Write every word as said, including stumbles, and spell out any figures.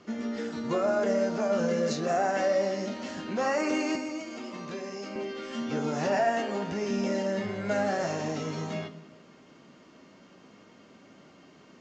Whatever is like, maybe your hand will be in mine.